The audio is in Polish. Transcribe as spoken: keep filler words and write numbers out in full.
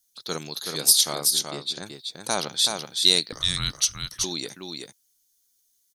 któremu utkwiła strzała w grzbiecie, tarza się, biega, czuje.